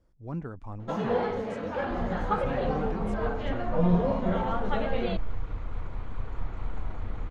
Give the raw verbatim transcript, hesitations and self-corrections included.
Wonder upon wonder.